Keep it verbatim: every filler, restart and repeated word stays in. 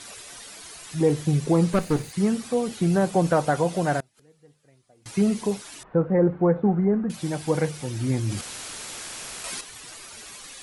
del cincuenta por ciento, China contraatacó con aranceles del treinta y cinco por ciento, entonces él fue subiendo y China fue respondiendo.